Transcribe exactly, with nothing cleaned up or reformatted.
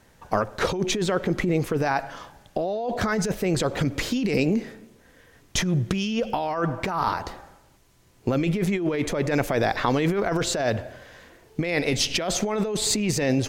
Our coaches are competing for that. All kinds of things are competing to be our God. Let me give you a way to identify that. How many of you have ever said, man, it's just one of those seasons